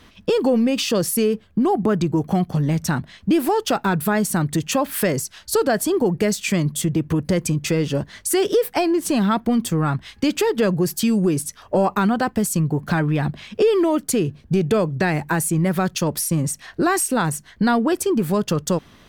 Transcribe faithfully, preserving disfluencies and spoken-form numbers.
He go make sure say nobody go come collect am. The vulture advise am to chop first so that he go get strength to dey protect him treasure. Say if anything happen to am, the treasure go still waste or another person go carry am. He no tey the dog die as he never chop since. Last last, na wetin the vulture talk.